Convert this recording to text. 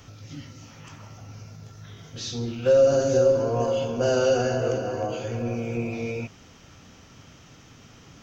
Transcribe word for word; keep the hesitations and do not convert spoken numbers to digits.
Bismillahirrahmanirrahim.